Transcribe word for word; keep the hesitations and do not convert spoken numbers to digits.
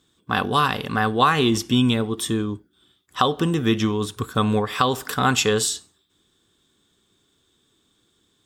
my why. My why is being able to help individuals become more health conscious